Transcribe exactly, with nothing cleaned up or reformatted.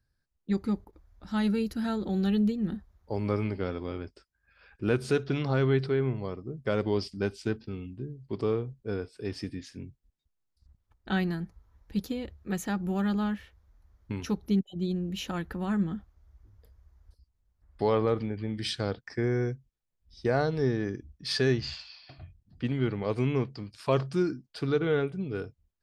Yok yok. Highway to Hell onların değil mi? Onların da galiba, evet. Led Zeppelin'in Highway to Heaven vardı. Galiba o Led Zeppelin'indi. Bu da evet A C D C'nin. Aynen. Peki mesela bu aralar Hı. çok dinlediğin bir şarkı var mı? Bu aralar dinlediğim bir şarkı, yani şey, bilmiyorum, adını unuttum. Farklı türlere yöneldim de.